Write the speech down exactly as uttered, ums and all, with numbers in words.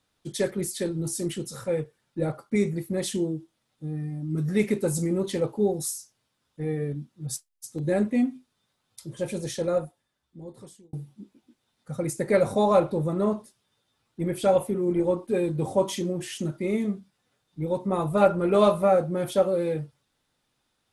צ'קליסט של נושאים שהוא צריך להקפיד לפני שהוא מדליק את הזמינות של הקורס לסטודנטים. אני חושב שזה שלב מאוד חשוב, ככה להסתכל אחורה על תובנות, אם אפשר אפילו לראות דוחות שימוש שנתיים, לראות מה עבד, מה לא עבד, מה אפשר